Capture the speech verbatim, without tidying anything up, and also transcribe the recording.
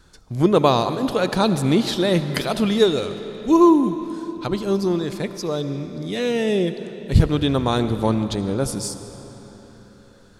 Wunderbar, am Intro erkannt, nicht schlecht, gratuliere. Wuhu. Habe ich irgend so einen Effekt, so ein Yay? Ich habe nur den normalen gewonnen Jingle, das ist